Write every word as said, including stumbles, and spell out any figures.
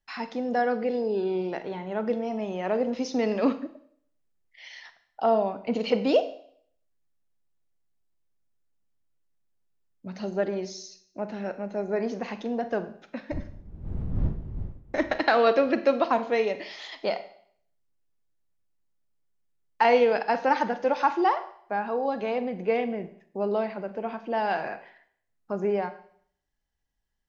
حكيم ده راجل، يعني راجل مية مية، راجل مفيش منه. اه، انت بتحبيه؟ ما تهزريش، ما ته- ما تهزريش، ده حكيم ده طب. هو توب التوب حرفيا. يا- ايوه، اصل انا حضرت له حفله، فهو جامد جامد والله، حضرت له حفله. فظيع.